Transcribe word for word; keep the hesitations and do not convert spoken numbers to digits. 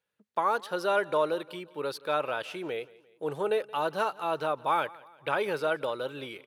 पाँच हजार डॉलर की पुरस्कार राशि में उन्होंने आधा आधा बाँट ढाई हजार डॉलर लिए।